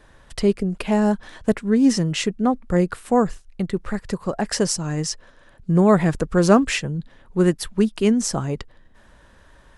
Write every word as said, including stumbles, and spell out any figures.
taken care that reason should not break forth into practical exercise, nor have the presumption, with its weak insight,